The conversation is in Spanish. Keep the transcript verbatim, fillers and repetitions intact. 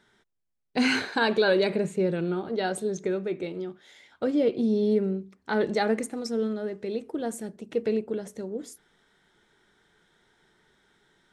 Ah, claro, ya crecieron, ¿no? Ya se les quedó pequeño. Oye, y mm, a- y ahora que estamos hablando de películas, ¿a ti qué películas te gustan?